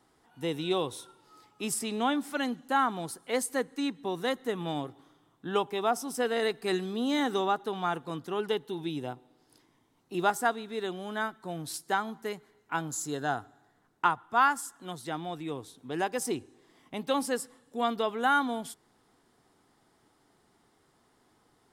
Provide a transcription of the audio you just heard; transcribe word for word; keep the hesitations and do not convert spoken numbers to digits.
de Dios. Y si no enfrentamos este tipo de temor, lo que va a suceder es que el miedo va a tomar control de tu vida y vas a vivir en una constante ansiedad. A paz nos llamó Dios, ¿verdad que sí? Entonces, cuando hablamos